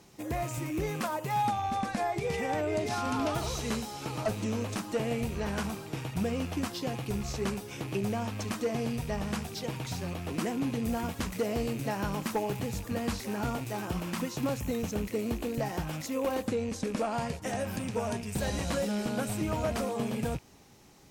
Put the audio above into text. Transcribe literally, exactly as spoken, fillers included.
Mercy in my day. Careless and mercy, I do today now. Make you check and see. Enough today now. Check so and enough today now. For this place now down. Christmas things I'm thinking loud. See where things are right. Everybody celebrate. I see what going on.